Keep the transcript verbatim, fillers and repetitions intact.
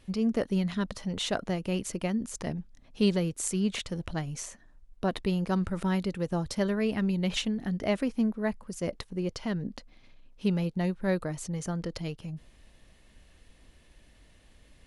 Finding that the inhabitants shut their gates against him, he laid siege to the place, but being unprovided with artillery, ammunition, and everything requisite for the attempt, he made no progress in his undertaking.